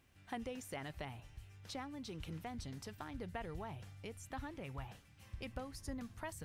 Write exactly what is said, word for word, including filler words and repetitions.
Hyundai Santa Fe. Challenging convention to find a better way, it's the Hyundai way. It boasts an impressive